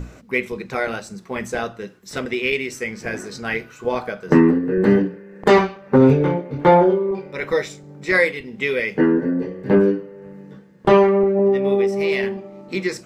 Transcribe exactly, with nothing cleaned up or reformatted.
Grateful Guitar Lessons points out that some of the eighties things has this nice walk up. This. But of course, Jerry didn't do a and move his hand. He just